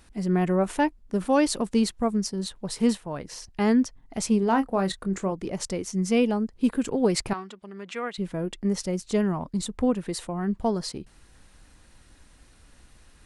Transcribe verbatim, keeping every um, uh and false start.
As a matter of fact, the voice of these provinces was his voice, and, as he likewise controlled the estates in Zeeland, he could always count upon a majority vote in the States General in support of his foreign policy.